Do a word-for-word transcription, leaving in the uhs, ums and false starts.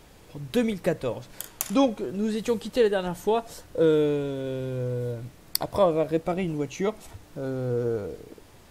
en deux mille quatorze. Donc nous étions quittés la dernière fois euh, après avoir réparé une voiture. Euh,